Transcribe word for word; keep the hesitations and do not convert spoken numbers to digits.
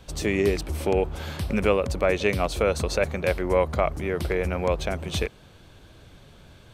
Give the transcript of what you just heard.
Two years before, in the build-up to Beijing, I was first or second every World Cup, European and World Championship.